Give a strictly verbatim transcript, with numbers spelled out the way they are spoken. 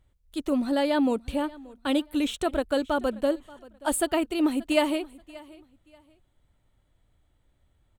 की तुम्हाला या मोठ्या आणि क्लिष्ट प्रकल्पाबद्दल असं काहीतरी माहिती आहे.